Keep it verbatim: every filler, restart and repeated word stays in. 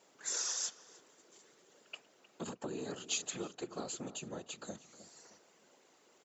впр четвертый класс математика